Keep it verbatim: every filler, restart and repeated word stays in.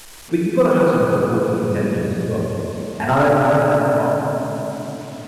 But you've got to have some sort of working intelligence as well. And I don't know.